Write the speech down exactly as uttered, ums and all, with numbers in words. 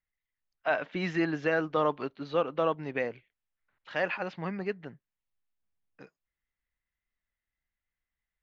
آه، في زلزال ضرب زر- ضرب نيبال. تخيل حدث مهم جدا.